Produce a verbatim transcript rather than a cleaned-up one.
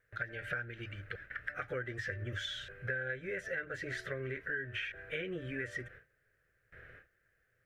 kanyang family dito. According sa news, the U S Embassy strongly urged any U S citizen